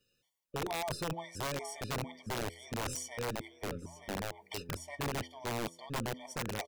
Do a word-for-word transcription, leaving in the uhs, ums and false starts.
Olá, eu sou Moisés, seja muito bem-vindo à série Pensando, que é a série de estudos toda da nossa graça.